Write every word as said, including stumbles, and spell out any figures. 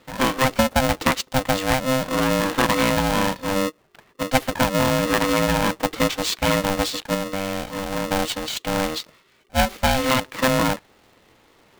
Stories. If they had covered